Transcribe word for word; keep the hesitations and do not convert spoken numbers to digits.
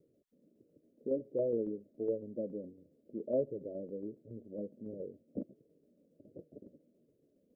George Galloway was born in Dublin to Arthur Galloway and his wife Mary.